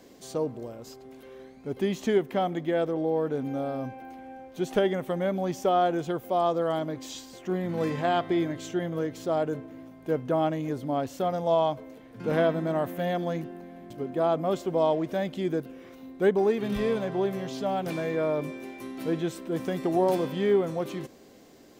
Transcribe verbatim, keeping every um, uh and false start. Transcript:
So blessed that these two have come together, Lord, and uh, just taking it from Emily's side as her father, I'm extremely happy and extremely excited to have Donnie as my son-in-law, to have him in our family. But God, most of all, we thank you that they believe in you and they believe in your son, and they uh, they just they think the world of you and what you've